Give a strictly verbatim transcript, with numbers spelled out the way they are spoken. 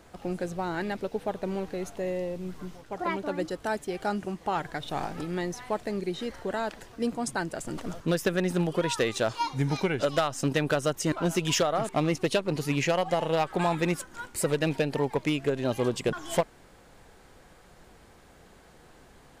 Acum câțiva ani ne-a plăcut foarte mult că este foarte multă vegetație, ca într-un parc așa, imens, foarte îngrijit, curat. Din Constanța suntem. Noi suntem veniți din București aici. Din București? Da, suntem cazați în Sighișoara. Am venit special pentru Sighișoara, dar acum am venit să vedem pentru copiii grădina zoologică.